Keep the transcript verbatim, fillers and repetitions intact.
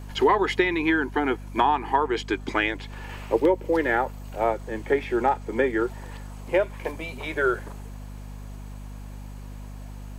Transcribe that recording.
So while we're standing here in front of non-harvested plants, I will point out, uh, in case you're not familiar, hemp can be either